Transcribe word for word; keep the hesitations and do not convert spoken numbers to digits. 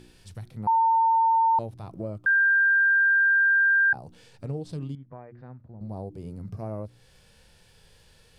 recognize of that work well, and also lead by example on well-being and prioritize